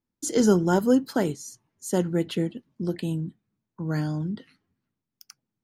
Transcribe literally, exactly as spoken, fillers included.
"This is a lovely place," said Richard, looking round.